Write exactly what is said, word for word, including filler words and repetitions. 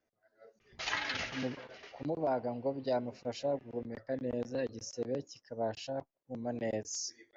Kumubaga ngo byamufasha guhumeka neza, igisebe kikabasha kuma neza.